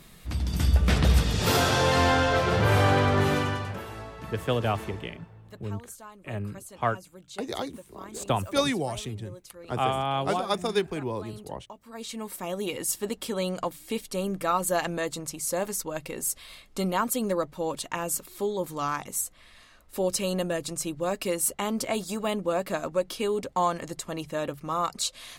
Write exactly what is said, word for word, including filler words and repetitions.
The Philadelphia game. When, and Hart I, I, stomped Philly Washington. I, uh, I, I thought they played well against Washington. Operational failures for the killing of fifteen Gaza emergency service workers, denouncing the report as full of lies. fourteen emergency workers and a U N worker were killed on the twenty-third of March.